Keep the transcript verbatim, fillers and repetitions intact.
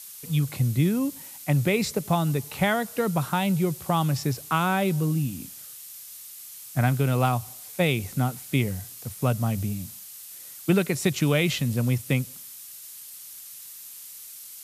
you can do, and based upon the character behind your promises, I believe. And I'm going to allow faith, not fear, to flood my being. We look at situations and we think,